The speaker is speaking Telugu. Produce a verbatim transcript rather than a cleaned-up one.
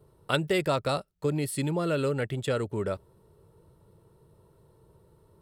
అంతేకాక కొన్ని సినిమాలలో నటించారు కూడా.